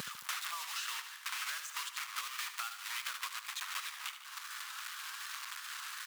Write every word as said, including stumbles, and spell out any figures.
ওঝা অবশ্য রিলায়েন্স গোষ্ঠীর দ্বন্দ্বে তার ভূমিকার কথা কিছু বলেননি।